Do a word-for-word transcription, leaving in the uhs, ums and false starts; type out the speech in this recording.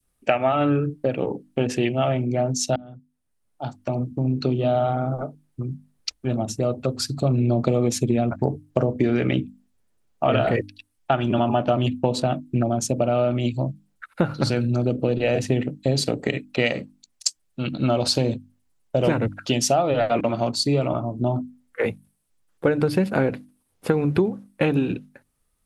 Está mal, pero perseguir una venganza hasta un punto ya mm, demasiado tóxico no creo que sería algo propio de mí. Ok. Ahora, a mí no me han matado a mi esposa, no me han separado de mi hijo, entonces no te podría decir eso, que, que n- no lo sé, pero Claro, quién sabe, a lo mejor sí, a lo mejor no. ok. Pero entonces, a ver, según tú, el,